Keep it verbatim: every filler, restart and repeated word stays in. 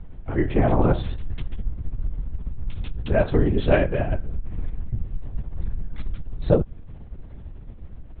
of your catalyst. That's where you decide that. So